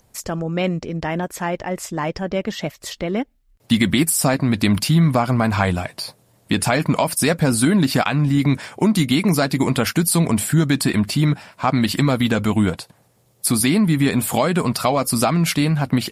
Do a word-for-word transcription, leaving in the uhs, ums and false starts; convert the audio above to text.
Moment in deiner Zeit als Leiter der Geschäftsstelle? Die Gebetszeiten mit dem Team waren mein Highlight. Wir teilten oft sehr persönliche Anliegen und die gegenseitige Unterstützung und Fürbitte im Team haben mich immer wieder berührt. Zu sehen, wie wir in Freude und Trauer zusammenstehen, hat mich